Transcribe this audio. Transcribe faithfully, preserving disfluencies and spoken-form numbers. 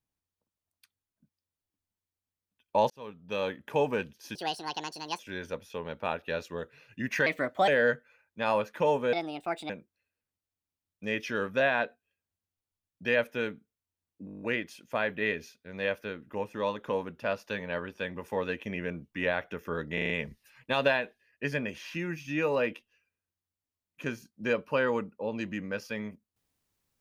Also, the COVID situation, like I mentioned in yesterday's episode of my podcast, where you trade for a player, now with COVID and the unfortunate nature of that, they have to wait five days, and they have to go through all the COVID testing and everything before they can even be active for a game. Now, that isn't a huge deal, like, because the player would only be missing